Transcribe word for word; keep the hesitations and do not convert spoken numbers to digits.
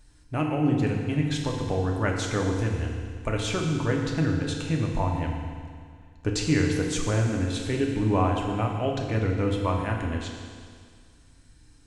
Not only did an inexplicable regret stir within him, but a certain great tenderness came upon him. The tears that swam in his faded blue eyes were not altogether those of unhappiness.